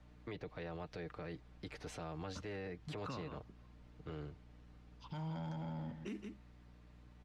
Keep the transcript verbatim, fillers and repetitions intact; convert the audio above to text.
海とか山というか行くとさ、マジで気持ちいいの。うん。はあ。え